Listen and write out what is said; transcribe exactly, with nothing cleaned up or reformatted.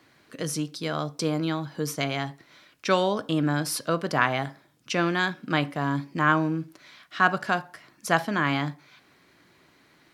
Ezekiel, Daniel, Hosea, Joel, Amos, Obadiah, Jonah, Micah, Nahum, Habakkuk, Zephaniah,